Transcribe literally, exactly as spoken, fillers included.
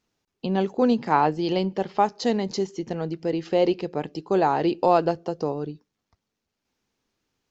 In alcuni casi le interfacce necessitano di periferiche particolari o adattatori.